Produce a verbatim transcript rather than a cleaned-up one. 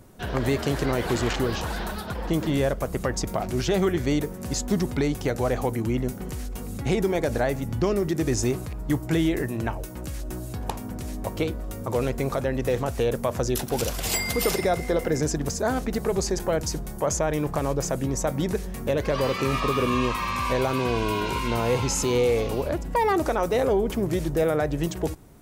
Vamos ver quem que não é coisa aqui hoje. Quem que era para ter participado? O Jerry Oliveira, Studio Play, que agora é Robbie Williams, Rei do Mega Drive, dono de D B Z e o Player Now. Ok? Agora nós temos um caderno de dez matérias para fazer com o programa. Muito obrigado pela presença de vocês. Ah, pedi para vocês passarem no canal da Sabine Sabida. Ela que agora tem um programinha é, lá no, na R C E. Vai lá no canal dela, o último vídeo dela lá de vinte e pouco.